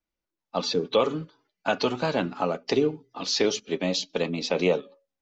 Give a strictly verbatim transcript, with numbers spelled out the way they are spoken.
Al seu torn, atorgaren a l'actriu els seus primers premis Ariel.